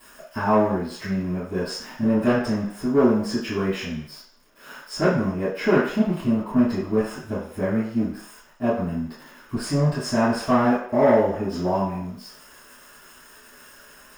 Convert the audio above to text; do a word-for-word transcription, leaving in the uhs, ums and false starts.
hours dreaming of this and inventing thrilling situations. Suddenly, at church, he became acquainted with the very youth, Edmund, who seemed to satisfy all his longings.